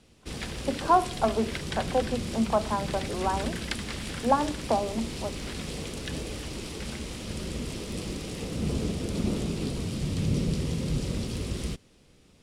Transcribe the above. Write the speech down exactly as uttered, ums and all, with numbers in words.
Because of the strategic importance of the line, Landstein was